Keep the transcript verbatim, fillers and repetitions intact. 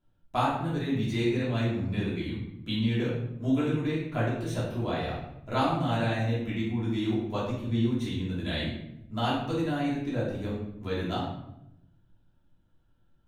പാറ്റ്ന വരെ വിജയകരമായി മുന്നേറുകയും പിന്നീട് മുഗളരുടെ കടുത്ത ശത്രുവായ റാം നാരായണനെ പിടികൂടുകയോ വധിക്കുകയോ ചെയ്യുന്നതിനായി നാൽപ്പതിനായിരത്തിലധികം വരുന്ന